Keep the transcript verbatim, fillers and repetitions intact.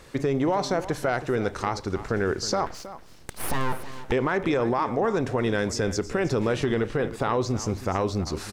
You also have to factor in the cost of the printer itself. It might be a lot more than twenty-nine cents a print unless you're going to print thousands and thousands of